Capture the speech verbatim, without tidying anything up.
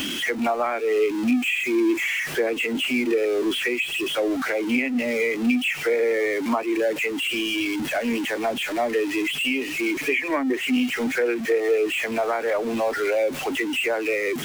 semnalare nici pe agențiile rusești sau ucrainiene, nici pe marile agenții internaționale de știri. Deci nu am găsit niciun fel de semnalare a unor potențiale